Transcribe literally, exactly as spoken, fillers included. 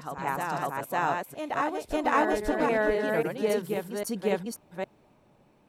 help us out, help us out. And I was and I was prepared, you know, to give to give to give